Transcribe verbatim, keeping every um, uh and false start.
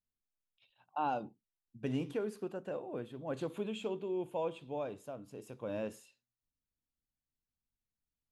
Ah, Blink eu escuto até hoje. Um monte. Eu fui no show do Fall Out Boy, sabe? Não sei se você conhece.